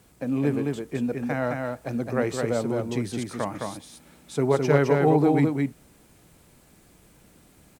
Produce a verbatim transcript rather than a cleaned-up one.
and live, and live it in the, in power, the power and the grace, and the grace of our Lord, Lord Jesus Christ. Christ. So watch, so watch over, over all that we, we